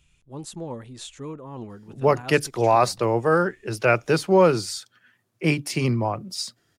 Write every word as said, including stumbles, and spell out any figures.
Once more, he strode onward with what gets glossed over is that this was eighteen months.